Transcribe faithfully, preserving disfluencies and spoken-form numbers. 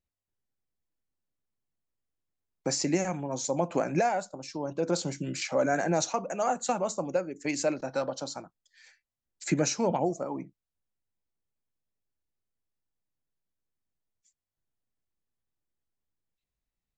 بس ليها منظمات وان لا اصلا مش هو انت بس مش مش هو انا انا اصحاب انا واحد صاحبي اصلا مدرب فريق سله تحت اربعتاشر سنه في مشهوره معروفه قوي.